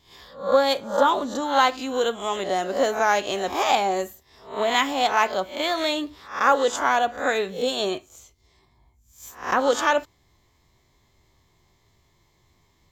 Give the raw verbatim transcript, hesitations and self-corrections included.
But don't do like you would have normally done, because like in the past, when I had like a feeling, I would try to prevent, I would try to